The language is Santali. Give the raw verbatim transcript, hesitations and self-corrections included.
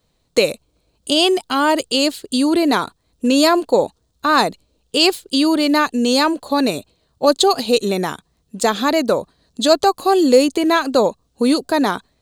ᱛᱮ ᱮᱱ ᱟᱨ ᱮᱯᱷ ᱤᱭᱩ ᱨᱮᱱᱟᱜ ᱱᱮᱭᱟᱢ ᱠᱚ ᱟᱨ ᱮᱯᱷ ᱤᱭᱩ ᱨᱮᱱᱟᱜ ᱱᱮᱭᱟᱢ ᱠᱷᱚᱱ ᱮ ᱚᱪᱚᱜ ᱦᱮᱡ ᱞᱮᱱᱟ, ᱡᱟᱦᱟᱸ ᱨᱮᱫᱚ ᱡᱚᱛᱚ ᱠᱷᱚᱱ ᱞᱟᱹᱭ ᱛᱮᱱᱟᱜ ᱫᱚ ᱦᱩᱭᱩᱜ ᱠᱟᱱᱟ